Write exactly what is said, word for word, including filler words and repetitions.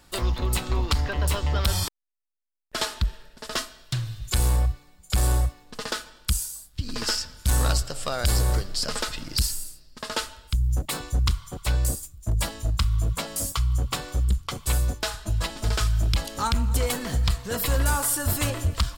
Peace. Rastafari is the Prince of Peace. Until the philosophy